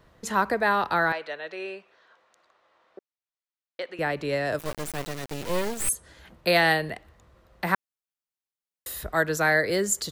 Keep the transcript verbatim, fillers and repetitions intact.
talk about our identity, get the idea of what this identity is, and how our desire is to